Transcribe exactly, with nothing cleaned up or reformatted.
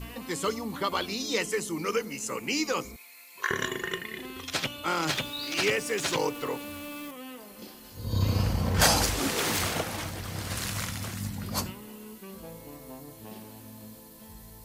Soy un jabalí y ese es uno de mis sonidos. Ah, y ese es otro.